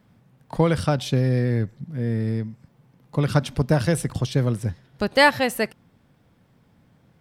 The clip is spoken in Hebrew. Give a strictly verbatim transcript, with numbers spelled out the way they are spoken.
כל אחד ש... כל אחד שפותח עסק חושב על זה. פותח עסק.